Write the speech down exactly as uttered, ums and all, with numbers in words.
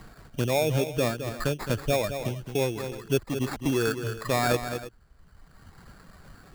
When all had done, the Prince Hafela came forward, lifted his spear, and cried,